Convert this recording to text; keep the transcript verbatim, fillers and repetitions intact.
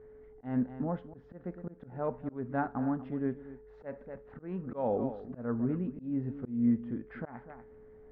And more specifically, to help you with that, I want you to set three goals that are really easy for you to track.